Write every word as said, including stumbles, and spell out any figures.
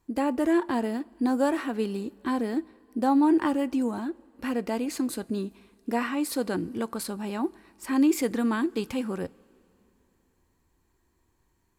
दादरा आरो नगर हावेली आरो दमन आरो दीउआ भारतारि संसदनि गाहाय सदन ल'क सभायाव सानै सोद्रोमा दैथायहरो।